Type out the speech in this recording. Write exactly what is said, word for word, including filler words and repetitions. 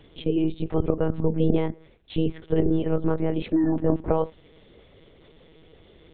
się jeździ po drogach w Lublinie. Ci, z którymi rozmawialiśmy, mówią wprost,